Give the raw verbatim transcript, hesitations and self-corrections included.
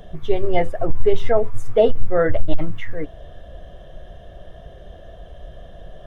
Virginia's official state bird and tree.